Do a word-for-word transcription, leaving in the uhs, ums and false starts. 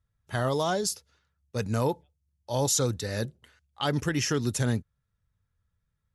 paralyzed, but nope, also dead. I'm pretty sure Lieutenant